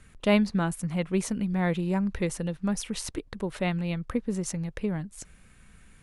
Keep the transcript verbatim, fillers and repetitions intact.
James Marston had recently married a young person of most respectable family and prepossessing appearance.